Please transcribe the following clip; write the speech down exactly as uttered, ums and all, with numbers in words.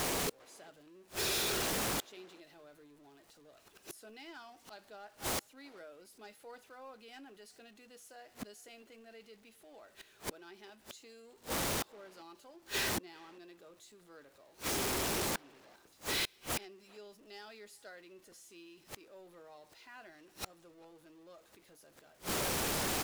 or seven, changing it however you want it to look. So now I've got three rows. My fourth row, again, I'm just going to do this, uh, the same thing that I did before. When I have two horizontal, now I'm going to go to vertical. Undo that. And you'll now you're starting to see the overall pattern of the woven look because I've got